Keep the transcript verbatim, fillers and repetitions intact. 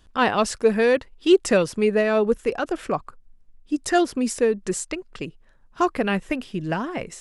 I ask the herd. He tells me they are with the other flock. He tells me so distinctly. How can I think he lies?